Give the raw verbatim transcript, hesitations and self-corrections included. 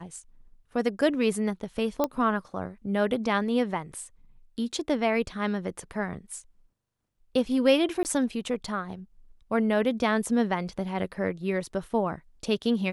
for the good reason that the faithful chronicler noted down the events, each at the very time of its occurrence. If he waited for some future time, or noted down some event that had occurred years before, taking here